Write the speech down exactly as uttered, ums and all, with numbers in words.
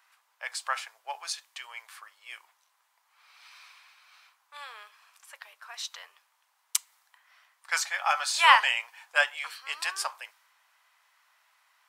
expression, what was it doing for you? Hmm, that's a great question. Because I'm assuming yeah. that you mm-hmm. it did something.